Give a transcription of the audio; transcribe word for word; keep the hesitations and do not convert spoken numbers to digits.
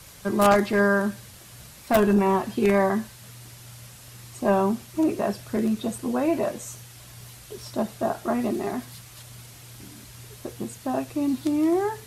larger photo mat here. So I think that's pretty just the way it is. Just stuff that right in there. Put this back in here.